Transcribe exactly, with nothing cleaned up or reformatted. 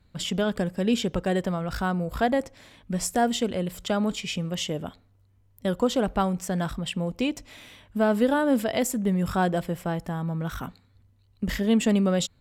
המשבר הכלכלי שפקד את הממלכה המאוחדת בסתיו של אלף תשע מאות שישים ושבע. ערכו של הפאונד צנח משמעותית, והאווירה המבאסת במיוחד אפפה את הממלכה. בכירים שונים במשק